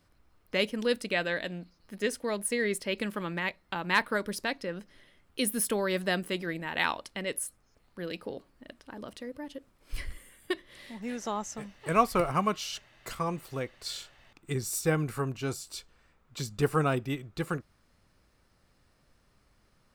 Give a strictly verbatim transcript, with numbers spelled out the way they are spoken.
they can live together, and the Discworld series, taken from a, mac- a macro perspective, is the story of them figuring that out, and it's really cool. I love Terry Pratchett. Well, he was awesome. And also, how much conflict is stemmed from just just different idea, different